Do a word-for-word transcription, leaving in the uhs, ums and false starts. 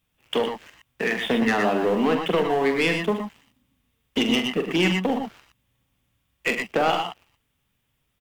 eh, señalarlo. Nuestro movimiento en este tiempo está